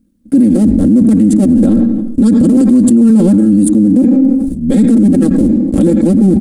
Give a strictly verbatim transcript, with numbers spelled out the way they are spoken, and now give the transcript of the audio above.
ఇలా నన్ను పట్టించుకోకుండా నా తర్వాత వచ్చిన వాళ్ళు ఆర్డర్ తీసుకుంటుంటే బేకర్ మీద నాకు అలా కోపం